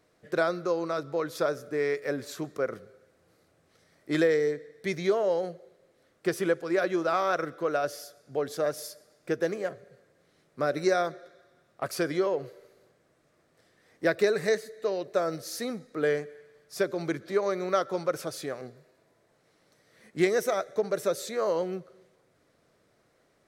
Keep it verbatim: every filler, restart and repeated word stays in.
entrando unas bolsas del súper y le pidió que si le podía ayudar con las bolsas que tenía. María accedió y aquel gesto tan simple se convirtió en una conversación. Y en esa conversación